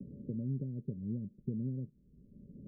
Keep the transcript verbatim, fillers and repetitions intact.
我们应该怎么样？怎么样的